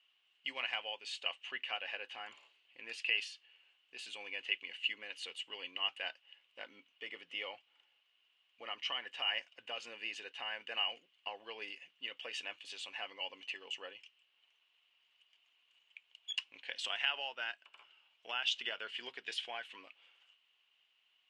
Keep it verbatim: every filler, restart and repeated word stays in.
you want to have all this stuff pre-cut ahead of time. In this case, this is only going to take me a few minutes, so it's really not that, that big of a deal. When I'm trying to tie a dozen of these at a time, then I'll, I'll really, you know, place an emphasis on having all the materials ready. Okay, so I have all that lashed together. If you look at this fly from the